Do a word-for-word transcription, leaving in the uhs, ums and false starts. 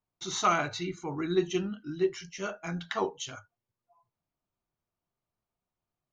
Society for Religion, Literature and Culture.